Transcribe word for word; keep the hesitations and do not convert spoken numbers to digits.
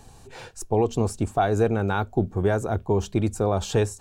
Spoločnosti Pfizer na nákup viac ako štyri celé šesť